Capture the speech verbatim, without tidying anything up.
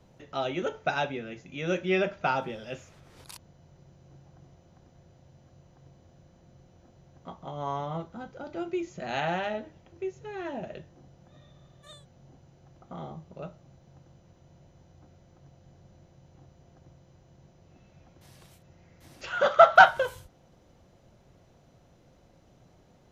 Uh, you look fabulous. You look, you look fabulous. Aw, uh, uh, don't be sad. Don't be sad. Aw, what?